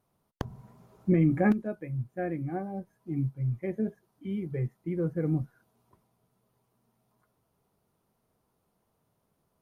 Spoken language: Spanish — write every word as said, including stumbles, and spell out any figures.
Me encanta pensar en hadas, en princesas y vestidos hermosos.